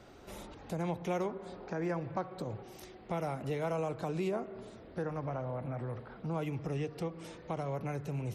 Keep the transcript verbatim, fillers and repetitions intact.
Tenemos claro que había un pacto para llegar a la alcaldía, pero no para gobernar Lorca. No hay un proyecto para gobernar este municipio.